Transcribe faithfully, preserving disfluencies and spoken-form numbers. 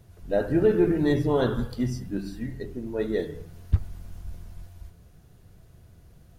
La durée de lunaison indiquée ci-dessus est une moyenne.